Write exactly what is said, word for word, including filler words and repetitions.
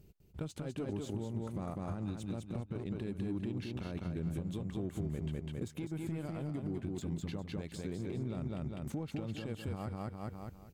Das teilte Russwurm qua Handelsblatt Doppel-Interview den Streikenden von Sonthofen mit. Es gebe faire Angebote zum Jobwechsel im Inland. Vorstandschef Haag